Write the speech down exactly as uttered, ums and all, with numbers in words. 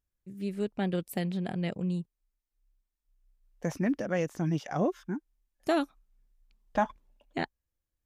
wie wird man Dozentin an der Uni? Das nimmt aber jetzt noch nicht auf, ne? Doch. Doch. Ja.